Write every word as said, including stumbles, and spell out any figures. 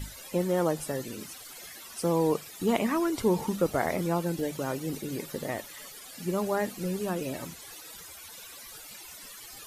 in their like thirties. So yeah, and I went to a hookah bar, and y'all gonna be like, wow, you're an idiot for that. You know what? Maybe I am.